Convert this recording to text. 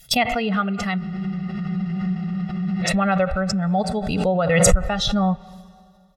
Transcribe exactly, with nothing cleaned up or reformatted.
Can't tell you how many times it's one other person or multiple people, whether it's professional